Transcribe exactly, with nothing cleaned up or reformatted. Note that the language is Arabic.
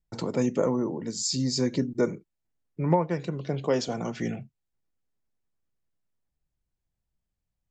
هتبقى دايبه قوي ولذيذه جدا. المره الجايه كان مكان كويس واحنا عارفينه.